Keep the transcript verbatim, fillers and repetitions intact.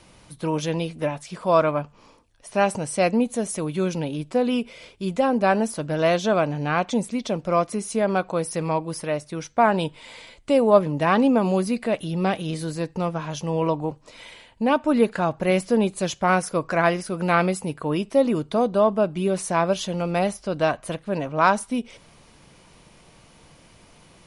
združenih gradskih horova. Strasna sedmica se u južnoj Italiji i dan danas obeležava na način sličan procesijama koje se mogu sresti u Španiji, te u ovim danima muzika ima izuzetno važnu ulogu. Napolje kao prestonica španskog kraljevskog namesnika u Italiji u to doba bio savršeno mesto da crkvene vlasti